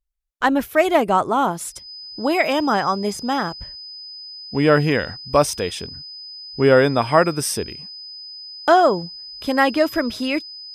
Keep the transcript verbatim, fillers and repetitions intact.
I'm afraid I got lost. Where am I on this map? We are here, bus station. We are in the heart of the city. Oh, can I go from here